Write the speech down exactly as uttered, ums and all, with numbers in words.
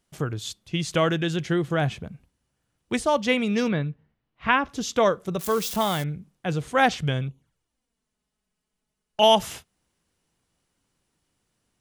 he started as a true freshman. We saw Jamie Newman have to start for the first time as a freshman off